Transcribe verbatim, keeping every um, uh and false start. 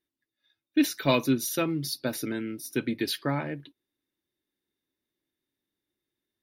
This causes some specimens to be described